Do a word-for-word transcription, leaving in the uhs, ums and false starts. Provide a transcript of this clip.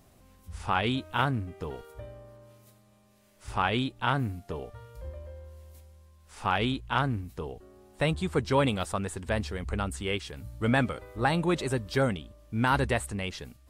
Fai anto. Fai anto. Fai anto. Thank you for joining us on this adventure in pronunciation. Remember, language is a journey, not a destination.